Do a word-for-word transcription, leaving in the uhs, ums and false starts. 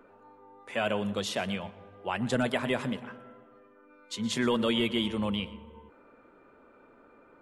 폐하러 온 것이 아니요 완전하게 하려 함이라. 진실로 너희에게 이르노니